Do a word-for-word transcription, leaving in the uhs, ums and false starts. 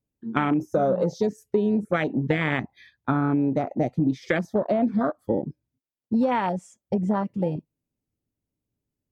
Um, so it's just things like that, um, that, that can be stressful and hurtful. Yes, exactly.